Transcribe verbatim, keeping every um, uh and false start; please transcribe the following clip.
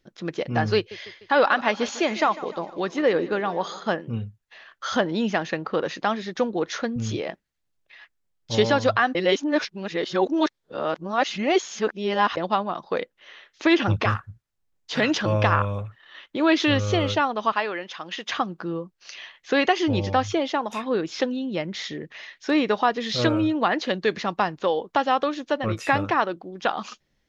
这么简单，嗯、所以他有安排一些线上活动。我记得有一个让我很、嗯、很印象深刻的是，当时是中国春节，嗯、学校就安排了新的什么学校呃什么学习的联欢晚会，非常尬，嗯、全程尬。呃因为是线上的话，还有人尝试唱歌，所以但是你知道线上的话会有声音延迟，所以的话就是声音完全对不上伴奏，大家都是在那里尴尬的鼓掌。